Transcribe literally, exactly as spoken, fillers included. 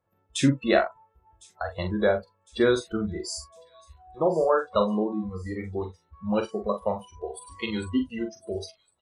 two P M I can do that. Just do this. No more downloading a video and going multiple platforms to post. You can use BigView to post